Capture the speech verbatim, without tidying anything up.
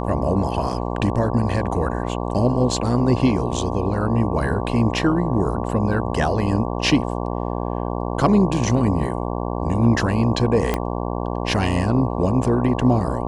From Omaha, Department Headquarters, almost on the heels of the Laramie Wire, came cheery word from their gallant chief. Coming to join you, noon train today, Cheyenne one thirty tomorrow.